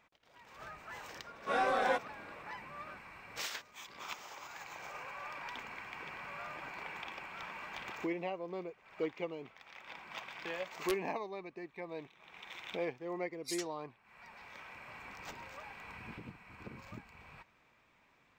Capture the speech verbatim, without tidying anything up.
If we didn't have a limit, they'd come in. Yeah. If we didn't have a limit, they'd come in. They, they were making a beeline.